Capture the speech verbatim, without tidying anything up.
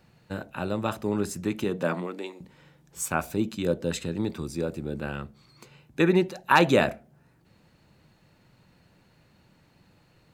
الان وقت اون رسیده که در مورد این صفحه‌ای که یادداشت کردیم یه توضیحاتی بدم. ببینید اگر